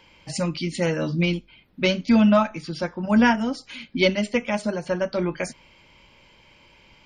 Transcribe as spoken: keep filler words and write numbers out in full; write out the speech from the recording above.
quince de dos mil veintiuno y sus acumulados, y en este caso la Sala Toluca